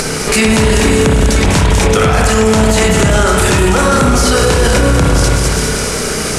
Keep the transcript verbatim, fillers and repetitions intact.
Тратил на тебя финансы.